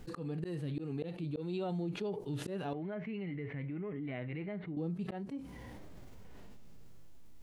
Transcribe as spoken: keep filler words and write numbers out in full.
comer de desayuno. Mira que yo me iba mucho. ¿Usted aún así en el desayuno le agregan su buen picante?